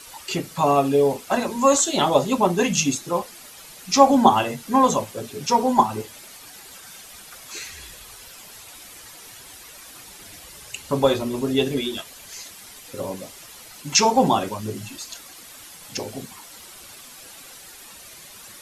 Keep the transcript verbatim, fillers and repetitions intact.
Che palle, oh. Allora, vi posso dire una cosa, io quando registro gioco male, non lo so perché, gioco male. Poi sono pure dietro Vigna, però vabbè. Gioco male quando registro. Gioco male.